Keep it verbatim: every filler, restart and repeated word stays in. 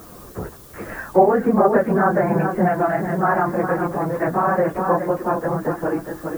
O ultimă pe final de emisiune, doamne, mare, am pregătit o întrebare și vă pot foarte multe solicitări.